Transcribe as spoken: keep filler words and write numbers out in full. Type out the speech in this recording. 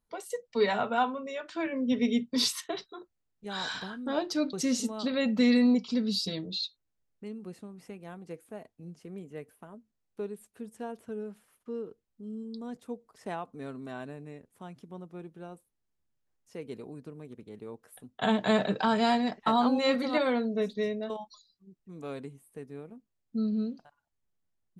basit bu ya, ben bunu yaparım gibi gitmiştim. Ya ben Ha, çok çeşitli başıma ve derinlikli bir şeymiş. benim başıma bir şey gelmeyecekse, linç yemeyeceksem böyle spiritüel tarafına çok şey yapmıyorum yani. Hani sanki bana böyle biraz şey geliyor, uydurma gibi geliyor o kısım. E, e, a- yani Yani ama muhtemelen anlayabiliyorum içinde dediğini. olmadığım için böyle hissediyorum. Hı hı.